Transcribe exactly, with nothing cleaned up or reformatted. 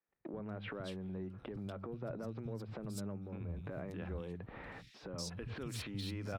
one last ride and they give him Knuckles. That that was more of a sentimental moment that I enjoyed. Yeah. So it's so cheesy though.